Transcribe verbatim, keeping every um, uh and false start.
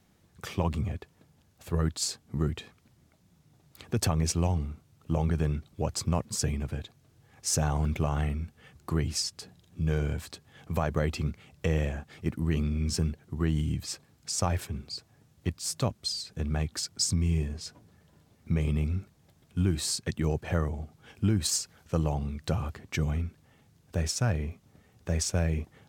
clogging it, throat's root. The tongue is long, longer than what's not seen of it. Sound line, greased, nerved, vibrating air, it rings and reaves, siphons, it stops and makes smears. Meaning, loose at your peril, loose the long dark join. They say, they say,